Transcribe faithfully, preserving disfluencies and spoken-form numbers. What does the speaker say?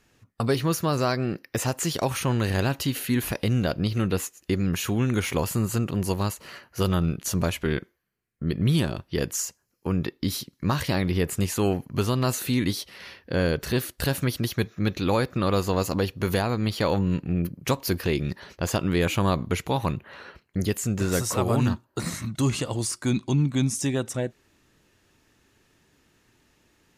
Aber ich muss mal sagen, es hat sich auch schon relativ viel verändert. Nicht nur, dass eben Schulen geschlossen sind und sowas, sondern zum Beispiel mit mir jetzt. Und ich mache ja eigentlich jetzt nicht so besonders viel. Ich äh, treff, treff mich nicht mit mit Leuten oder sowas, aber ich bewerbe mich ja, um einen Job zu kriegen. Das hatten wir ja schon mal besprochen. Und jetzt in dieser das ist Corona... aber ein durchaus gün- ungünstiger Zeit.